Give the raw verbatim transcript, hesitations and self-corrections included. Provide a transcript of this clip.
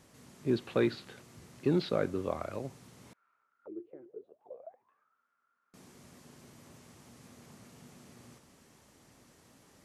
is placed inside the vial, and the cap is applied.